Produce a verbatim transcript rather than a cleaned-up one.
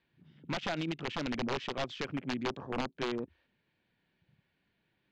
מה שאני מתרשם, אני גם רואה שרז שכניק מידיעות אחרונות